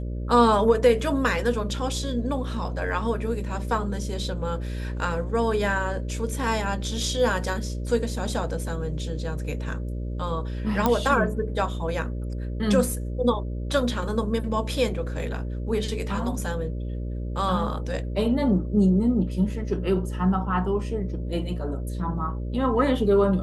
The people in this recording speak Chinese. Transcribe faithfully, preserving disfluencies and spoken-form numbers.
呃，我得就买那种超市弄好的，然后我就会给它放那些什么啊、肉呀、蔬菜呀、芝士啊，这样做一个小小的三文治，这样子给它。嗯，然哦，后我大儿是，子比较好养，就嗯，是那种正常的那种面包片就可以了，我也是给他弄啊三文治。啊，嗯，对。哎，那你你那你平时准备午餐的话，都是准备那个冷餐吗？因为我也是给我女儿。